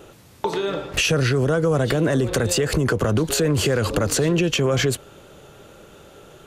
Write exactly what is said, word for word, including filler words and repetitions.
Шаржевра говораган электротехника продукция херах проценте чевашис